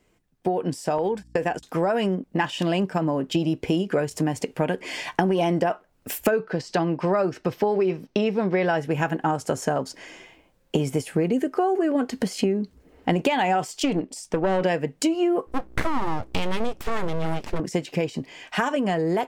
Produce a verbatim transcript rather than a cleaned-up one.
bought and sold. So that's growing national income, or G D P, gross domestic product. And we end up focused on growth before we've even realized we haven't asked ourselves, is this really the goal we want to pursue? And again, I ask students the world over, do you recall in any time in your economics education having a lecture